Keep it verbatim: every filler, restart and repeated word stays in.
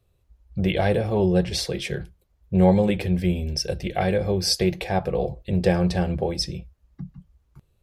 The Idaho Legislature normally convenes at the Idaho State Capitol in downtown Boise.